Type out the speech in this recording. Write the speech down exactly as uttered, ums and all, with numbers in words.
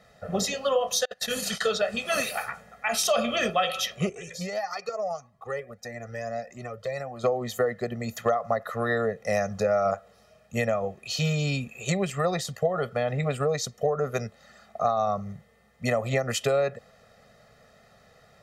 Was he a little upset too? Because he really, I, I saw he really liked you. Yeah, I got along great with Dana, man. I, you know, Dana was always very good to me throughout my career, and uh, you know, he he was really supportive, man. He was really supportive, and um, you know, he understood.